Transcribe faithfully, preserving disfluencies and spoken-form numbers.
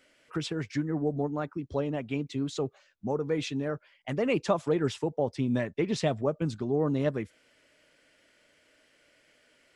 Chris Harris Junior will more than likely play in that game too, so motivation there. And then a tough Raiders football team that they just have weapons galore, and they have a